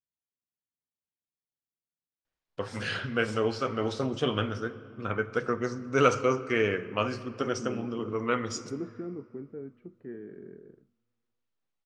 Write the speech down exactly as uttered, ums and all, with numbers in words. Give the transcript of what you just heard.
Me, me gusta, me gustan mucho los memes, ¿eh? La neta, creo que es de las cosas que más disfruto en este mundo, Y los memes. yo me estoy dando cuenta, de hecho, que